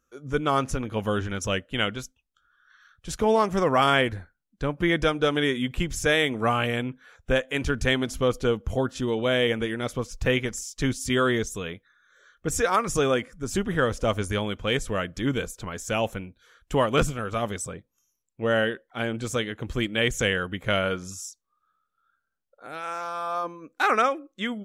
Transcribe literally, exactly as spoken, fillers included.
the non-cynical version is like, you know, just just go along for the ride. Don't be a dumb, dumb idiot. You keep saying, Ryan, that entertainment's supposed to port you away and that you're not supposed to take it too seriously. But see, honestly, like, the superhero stuff is the only place where I do this to myself and to our listeners, obviously, where I am just like a complete naysayer because, um, I don't know. You